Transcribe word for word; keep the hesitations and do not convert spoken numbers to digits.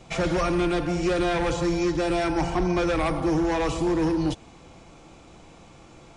أشهد أن نبينا وسيدنا محمدًا عبده ورسوله المصطفى